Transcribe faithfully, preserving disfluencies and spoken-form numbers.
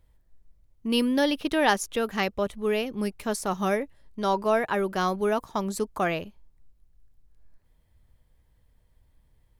নিম্নলিখিত ৰাষ্ট্ৰীয় ঘাইপথবোৰে মুখ্য চহৰ, নগৰ আৰু গাঁওবোৰক সংযোগ কৰে।